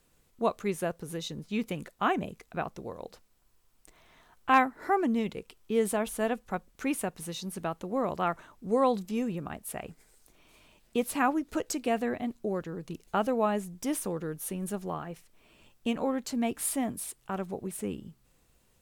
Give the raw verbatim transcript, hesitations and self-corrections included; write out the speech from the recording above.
what presuppositions you think I make about the world. Our hermeneutic is our set of presuppositions about the world, our worldview, you might say. It's how we put together and order the otherwise disordered scenes of life in order to make sense out of what we see.